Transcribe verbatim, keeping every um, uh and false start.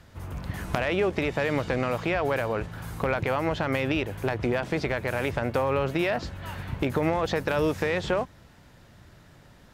Para ello utilizaremos tecnología wearable, con la que vamos a medir la actividad física que realizan todos los días y cómo se traduce eso